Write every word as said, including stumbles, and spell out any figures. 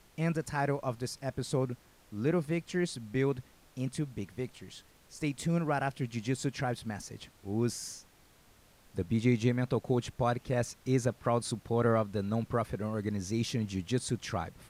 and the title of this episode, Little Victories Build into Big Victories. Stay tuned right after Jiu-Jitsu Tribe's message. Us. The B J J Mental Coach Podcast is a proud supporter of the non-profit organization Jiu-Jitsu Tribe.